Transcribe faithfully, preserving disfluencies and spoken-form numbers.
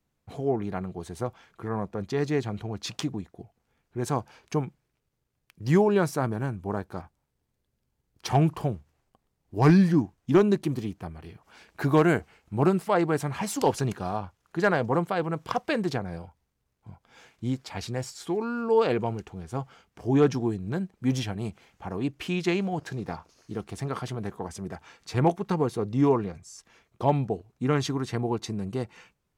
홀이라는 곳에서 그런 어떤 재즈의 전통을 지키고 있고, 그래서 좀 뉴올리언스 하면은 뭐랄까 정통, 원류 이런 느낌들이 있단 말이에요. 그거를 머런 파이브에서는 할 수가 없으니까. 그잖아요. 머런 파이브는 팝밴드잖아요. 이 자신의 솔로 앨범을 통해서 보여주고 있는 뮤지션이 바로 이 피제이 모튼이다. 이렇게 생각하시면 될 것 같습니다. 제목부터 벌써 뉴올리언스, 검보 이런 식으로 제목을 짓는 게